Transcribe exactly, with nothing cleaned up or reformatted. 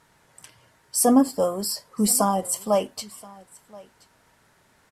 Some of those who saw its flight.